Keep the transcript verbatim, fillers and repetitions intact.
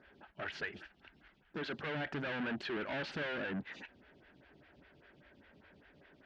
are safe. There's a proactive element to it also, and